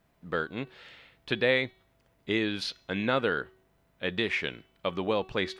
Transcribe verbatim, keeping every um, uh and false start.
Burton. Today is another edition of the Well Placed